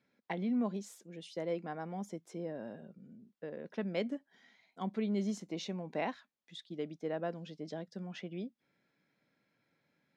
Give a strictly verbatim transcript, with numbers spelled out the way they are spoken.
À l'île Maurice, où je suis allée avec ma maman, c'était euh, euh, Club Med. En Polynésie, c'était chez mon père, puisqu'il habitait là-bas, donc j'étais directement chez lui.